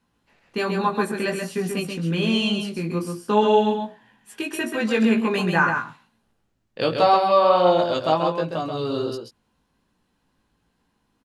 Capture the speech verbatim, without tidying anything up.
Tem alguma coisa que ele assistiu recentemente, que gostou? O que, que você podia me recomendar? Eu tava, eu tava tentando